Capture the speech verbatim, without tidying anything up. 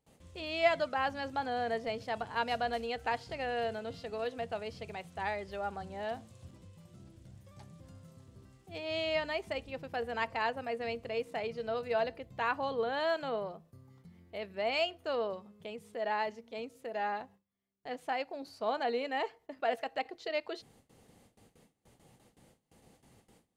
E adubar as minhas bananas, gente. A, a minha bananinha tá chegando. Não chegou hoje, mas talvez chegue mais tarde ou amanhã. E eu nem sei o que eu fui fazer na casa, mas eu entrei e saí de novo e olha o que tá rolando. Evento. Quem será? De quem será? Eu saí com sono ali, né? Parece que até que eu tirei cochilo.